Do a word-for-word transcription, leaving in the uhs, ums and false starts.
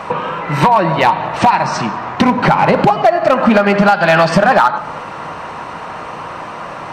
voglia farsi truccare può andare tranquillamente là dalle nostre ragazze